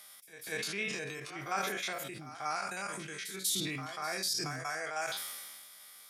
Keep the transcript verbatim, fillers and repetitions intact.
Vertreter der privatwirtschaftlichen Partner unterstützen den Preis im Beirat